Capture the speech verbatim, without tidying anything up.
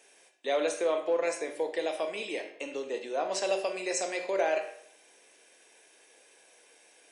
Le habla Esteban Porras de Enfoque a la Familia, en donde ayudamos a las familias a mejorar